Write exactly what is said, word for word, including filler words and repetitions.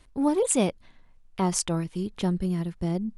"What is it?" asked Dorothy, jumping out of bed.